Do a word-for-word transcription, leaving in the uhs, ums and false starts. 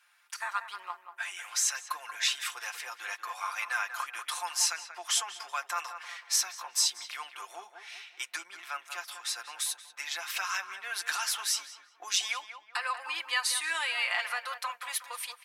Très rapidement. Et en cinq ans, le chiffre d'affaires de l'Accor Arena a cru de trente-cinq pour cent pour atteindre cinquante-six millions d'euros. Et deux mille vingt-quatre s'annonce déjà faramineuse grâce aussi aux J O. Alors oui, bien sûr, et elle va d'autant plus profiter